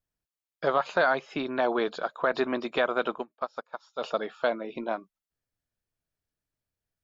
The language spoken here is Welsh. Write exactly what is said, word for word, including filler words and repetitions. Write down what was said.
Efallai aeth hi i newid ac wedyn mynd i gerdded o gwmpas y castell ar ei phen ei hunain.